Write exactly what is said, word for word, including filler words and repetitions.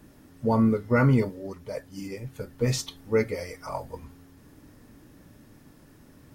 Won the Grammy Award that year for Best Reggae Album.